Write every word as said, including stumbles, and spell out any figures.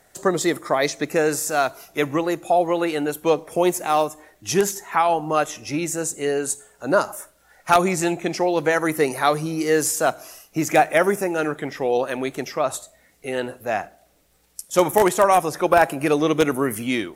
supremacy of Christ, because uh, it really, Paul really in this book points out just how much Jesus is enough, how he's in control of everything, how he is, uh, he's got everything under control, and we can trust in that. So before we start off, let's go back and get a little bit of review.